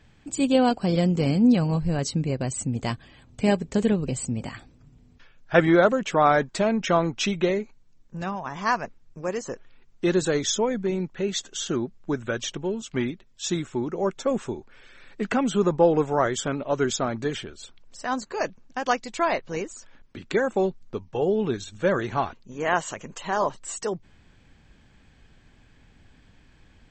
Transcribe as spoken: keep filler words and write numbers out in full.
찌개와 관련된 영어 회화 준비해봤습니다. 대화부터 들어보겠습니다. Have you ever tried tenchong jjigae? No, I haven't. What is it? It is a soybean paste soup with vegetables, meat, seafood, or tofu. It comes with a bowl of rice and other side dishes. Sounds good. I'd like to try it, please. Be careful. The bowl is very hot. Yes, I can tell. It's still